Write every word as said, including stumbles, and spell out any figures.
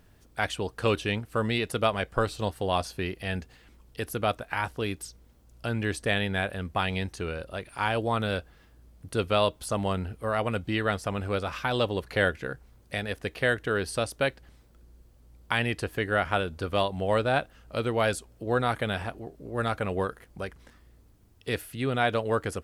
actual coaching. For me, it's about my personal philosophy, and it's about the athletes understanding that and buying into it. Like, I want to develop someone, or I want to be around someone who has a high level of character. And if the character is suspect, I need to figure out how to develop more of that. Otherwise, we're not going to ha- we're not going to work. Like, if you and I don't work as a